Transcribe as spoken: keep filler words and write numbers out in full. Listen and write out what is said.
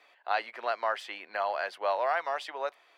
uh, you can let Marcy know as well. All right, Marcy, well, let's